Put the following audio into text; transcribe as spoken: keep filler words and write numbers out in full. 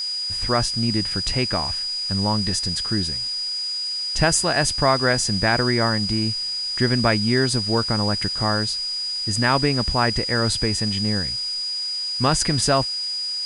the thrust needed for takeoff and long-distance cruising. Tesla's progress in battery R and D, driven by years of work on electric cars, is now being applied to aerospace engineering. Musk himself